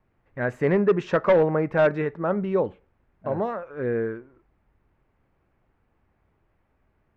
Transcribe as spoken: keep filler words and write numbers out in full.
Yani senin de bir şaka olmayı tercih etmen bir yol. Evet. Ama e,